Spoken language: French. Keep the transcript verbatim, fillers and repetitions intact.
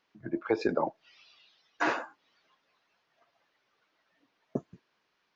que les précédents.